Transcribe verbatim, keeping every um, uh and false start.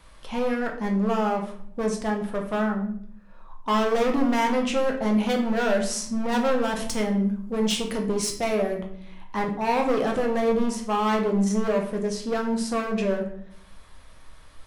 Care and love was done for Vern. Our lady manager and head nurse never left him when she could be spared, and all the other ladies vied in zeal for this young soldier